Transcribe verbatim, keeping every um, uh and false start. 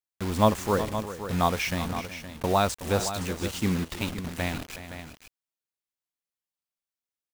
It was not afraid, and not ashamed. The last vestige of the human taint vanished.